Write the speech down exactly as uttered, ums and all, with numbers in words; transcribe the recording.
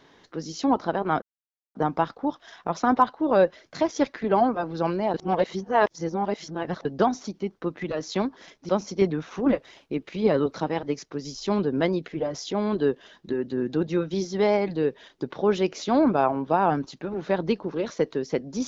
exposition au travers d'un d'un parcours. Alors c'est un parcours euh, très circulant, on va vous emmener à la saison Réfina vers de densité de population, densité de foule, et puis euh, au travers d'expositions, de manipulations, de, de, de, d'audiovisuel, de, de projections, bah, on va un petit peu vous faire découvrir cette, cette discipline